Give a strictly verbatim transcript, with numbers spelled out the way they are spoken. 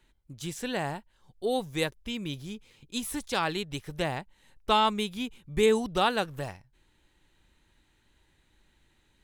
जिसलै ओह् व्यक्ति मिगी इस चाल्ली दिखदा ऐ तां मिगी बेहूदा लगदा ऐ।